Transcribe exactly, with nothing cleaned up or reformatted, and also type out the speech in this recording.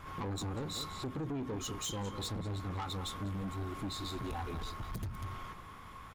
Aleshores, què ha produït el subsòl que serveix de base als fonaments d'edificis i diaris?